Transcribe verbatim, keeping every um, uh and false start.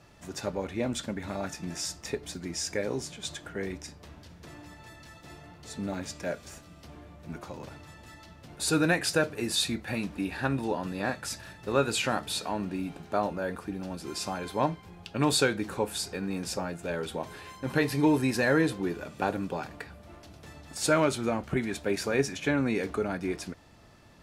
the tabard here. I'm just going to be highlighting the tips of these scales just to create some nice depth in the colour. So the next step is to paint the handle on the axe, the leather straps on the, the belt there, including the ones at the side as well, and also the cuffs in the insides there as well. And painting all of these areas with a Baden Black. So as with our previous base layers, it's generally a good idea to